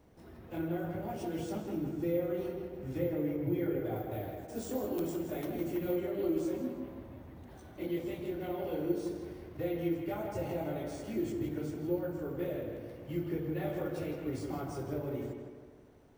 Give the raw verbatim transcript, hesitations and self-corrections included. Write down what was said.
And American watch, there's something very, very weird about that. It's a sore loser thing. If you know you're losing and you think you're going to lose, then you've got to have an excuse, because Lord forbid, you could never take responsibility.